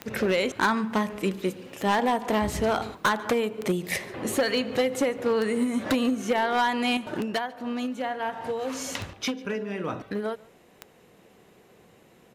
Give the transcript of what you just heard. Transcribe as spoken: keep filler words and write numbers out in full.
București. Am participat la traseu atletic. Sărit pe ceturi prin jaloane, dat cu mingea la coș. Ce premiu ai luat? Lot